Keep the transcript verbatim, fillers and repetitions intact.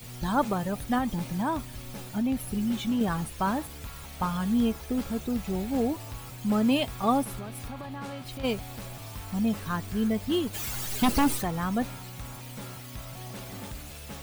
બધા બરફના ઢગલા અને ફ્રીજની આસપાસ પાણી એકઠું થતું જોવું મને અસ્વસ્થ બનાવે છે. મને ખાતરી નથી કે તે સલામત